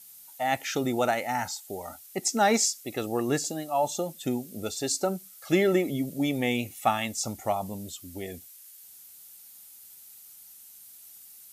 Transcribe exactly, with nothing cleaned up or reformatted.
actually what I asked for. It's nice because we're listening also to the system. Clearly, you, we may find some problems with